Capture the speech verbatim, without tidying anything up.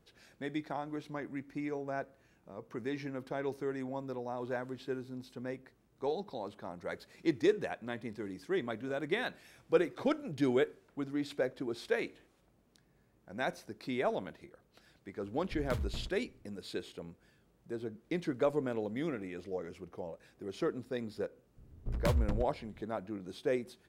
Maybe Congress might repeal that uh, provision of Title thirty-one that allows average citizens to make gold clause contracts. It did that in nineteen thirty-three, might do that again. But it couldn't do it with respect to a state. And that's the key element here. Because once you have the state in the system, there's an intergovernmental immunity, as lawyers would call it. There are certain things that the government in Washington cannot do to the states,